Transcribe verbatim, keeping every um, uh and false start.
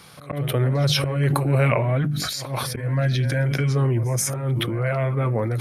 کارتون بچه‌های کوه آلپ ساخته مجید انتظامی با سنتور اردوان